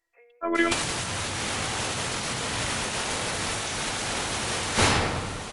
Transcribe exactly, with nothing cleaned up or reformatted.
Abrió.